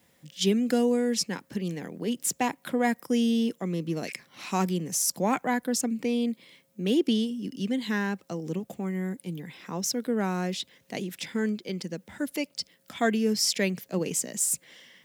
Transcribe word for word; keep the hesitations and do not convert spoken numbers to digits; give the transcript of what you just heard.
gym goers not putting their weights back correctly, or maybe like hogging the squat rack or something. Maybe you even have a little corner in your house or garage that you've turned into the perfect cardio strength oasis.